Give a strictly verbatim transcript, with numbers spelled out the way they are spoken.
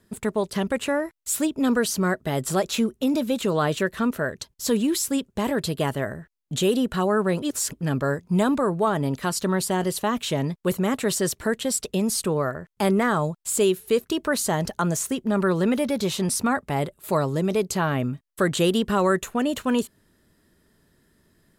comfortable temperature? Sleep Number Smart Beds let you individualize your comfort so you sleep better together. J D Power ranked Sleep Number number one in customer satisfaction with mattresses purchased in-store. And now, save fifty percent on the Sleep Number Limited Edition Smart Bed for a limited time. For J D Power twenty twenty